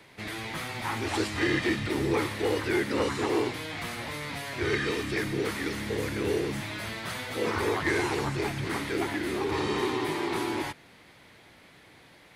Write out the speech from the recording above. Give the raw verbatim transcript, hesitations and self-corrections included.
espíritu o el condenado de los demonios malos, arroyeros de tu interior.